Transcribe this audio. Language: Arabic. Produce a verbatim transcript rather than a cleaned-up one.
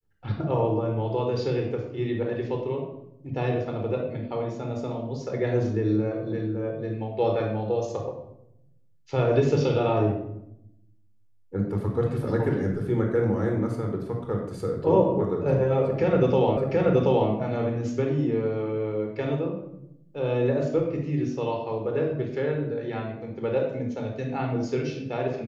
اه والله الموضوع ده شاغل تفكيري بقالي فترة. انت عارف انا بدأت من حوالي سنة سنة ونص اجهز لل... لل... للموضوع ده، الموضوع السفر، فلسه شغال عليه. انت فكرت في اماكن؟ يعني انت في مكان معين مثلا بتفكر تس- تروح اه ولا بتفكر آه، في ايه؟ كندا طبعا، كندا طبعا، انا بالنسبة لي آه، كندا آه، لأسباب كتير الصراحة. وبدأت بالفعل، يعني كنت بدأت من سنتين أعمل سيرش. أنت عارف